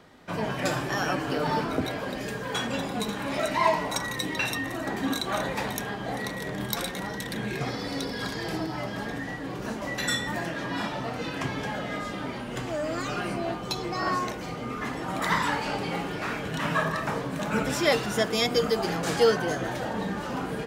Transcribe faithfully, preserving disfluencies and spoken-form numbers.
ओके ओके私ら喫茶店やってる時の方が上手やわ。